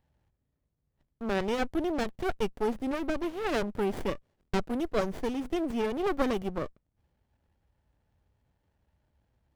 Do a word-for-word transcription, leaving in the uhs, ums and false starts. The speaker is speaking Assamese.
মানে আপুনি মাত্ৰ একৈছ দিনৰ বাবেহে আৰাম কৰিছে? আপুনি পঞ্চল্লিছ দিন জিৰণি ল'ব লাগিব।